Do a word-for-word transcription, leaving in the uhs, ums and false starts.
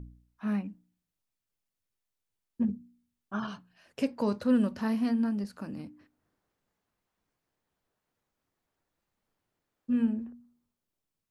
はい。うん。あ、結構取るの大変なんですかね。うん。